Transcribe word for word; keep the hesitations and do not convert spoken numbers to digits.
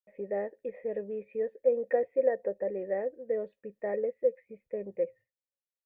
capacidad y servicios en casi la totalidad de hospitales existentes.